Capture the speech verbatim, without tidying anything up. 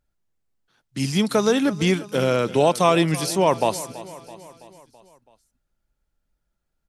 Bildiğim kadarıyla bir e, doğa tarihi müzesi var Boston.